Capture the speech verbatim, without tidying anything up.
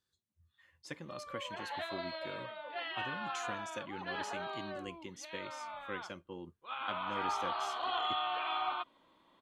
Second last question, just before we go. Are there any trends that you're noticing in the LinkedIn space? For example, I've noticed that